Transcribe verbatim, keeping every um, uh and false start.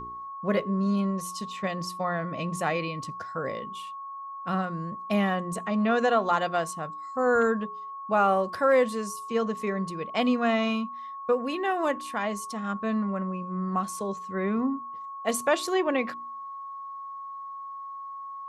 what it means to transform anxiety into courage. Um, and I know that a lot of us have heard, well, courage is feel the fear and do it anyway. But we know what tries to happen when we muscle through, especially when it